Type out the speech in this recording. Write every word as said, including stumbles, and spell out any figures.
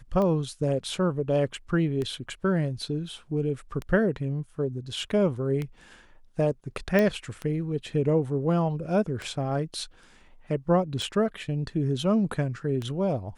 suppose that Servadac's previous experiences would have prepared him for the discovery that the catastrophe which had overwhelmed other sites had brought destruction to his own country as well.